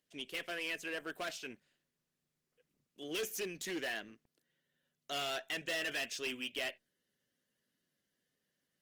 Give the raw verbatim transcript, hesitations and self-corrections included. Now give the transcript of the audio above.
and you can't find the answer to every question, listen to them. Uh, and then eventually we get